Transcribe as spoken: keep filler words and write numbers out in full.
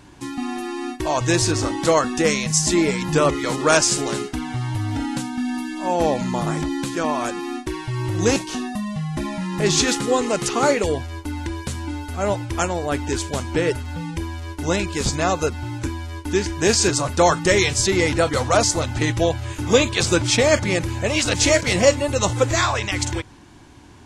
Oh, this is a dark day in C A W wrestling. Oh my god. Lick has just won the title. I don't I don't like this one bit. Link is now the, the this this is a dark day in C A W wrestling, people. Link is the champion, and he's the champion heading into the finale next week.